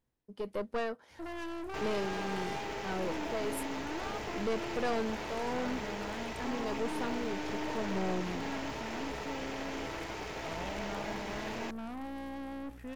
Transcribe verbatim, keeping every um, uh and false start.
¿Qué te puedo? Eh, a ver, pues de pronto a mí me gusta mucho como